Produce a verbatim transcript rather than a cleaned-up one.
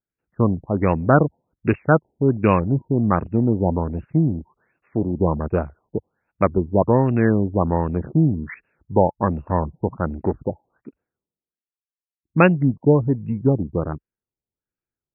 چون پیامبر به سطح دانش مردم زمان خویش فرود آمده است و به زبان زمان خویش با آنها سخن گفته است. من دیدگاه دیگری دارم.